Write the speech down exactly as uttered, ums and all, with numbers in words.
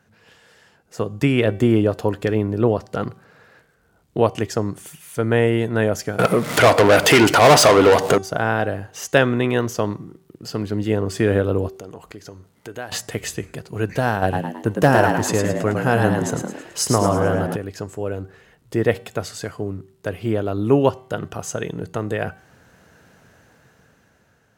Så det är det jag tolkar in i låten. Och att liksom för mig när jag ska prata om vad jag tilltalas av i låten, så är det stämningen som, som liksom genomsyrar hela låten. Och liksom det där textstycket och det där, det där appliceras på den här händelsen. Snarare än att jag liksom får en direkt association där hela låten passar in. Utan det